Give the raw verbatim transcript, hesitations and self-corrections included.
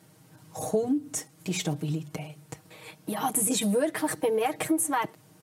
kommt die Stabilität. Ja, das ist wirklich bemerkenswert.